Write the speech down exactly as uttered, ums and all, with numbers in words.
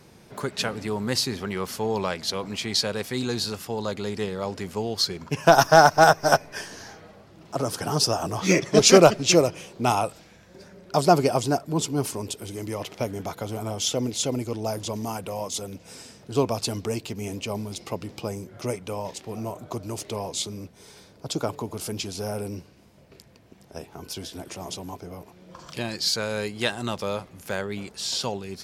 Quick chat with your missus when you were four legs up, and she said, if he loses a four-leg lead here, I'll divorce him. I don't know if I can answer that or not. But should I? Should I? Nah. I was never. I was ne- once I'm in front, I was going to be able to peg me back. I was. And I was so many, so many good legs on my darts, and it was all about him breaking me. And John was probably playing great darts, but not good enough darts. And I took out good, good finishes there, and hey, I'm through to the next round, so I'm happy about it. Yeah, it's uh, yet another very solid